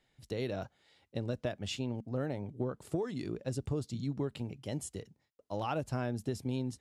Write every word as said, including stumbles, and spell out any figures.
data and let that machine learning work for you as opposed to you working against it. A lot of times this means